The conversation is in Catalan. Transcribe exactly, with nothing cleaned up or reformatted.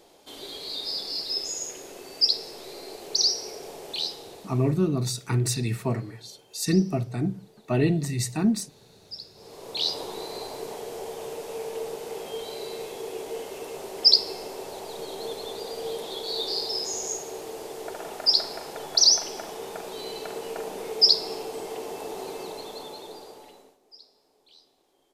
A l'ordre dels anseriformes, sent per tant parents distants